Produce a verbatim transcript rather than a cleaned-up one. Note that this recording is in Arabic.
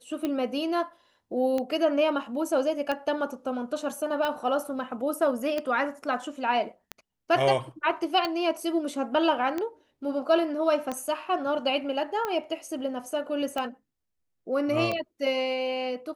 تشوف المدينة وكده ان هي محبوسة وزهقت، هي كانت تمت ال تمنتاشر سنة بقى وخلاص ومحبوسة وزهقت وعايزة تطلع تشوف العالم. فاتفقت اه. معاه اتفاق ان هي تسيبه مش هتبلغ عنه، وبقال ان هو يفسحها النهارده عيد ميلادها وهي بتحسب لنفسها كل سنة، وان هي اه. ت-